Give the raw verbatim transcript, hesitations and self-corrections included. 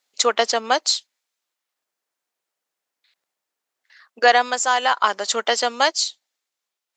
छोटा चम्मच। गरम मसाला आधा छोटा चम्मच।